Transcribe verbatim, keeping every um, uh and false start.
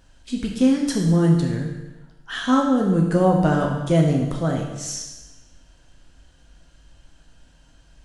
She began to wonder how one would go about getting plays.